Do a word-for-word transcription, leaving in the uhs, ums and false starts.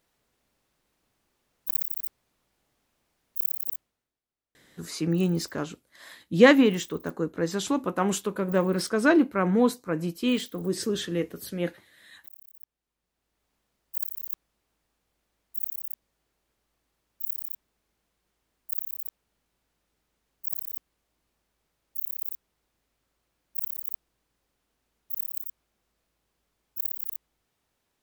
В семье не скажут. Я верю, что такое произошло, потому что, когда вы рассказали про мост, про детей, что вы слышали этот смех,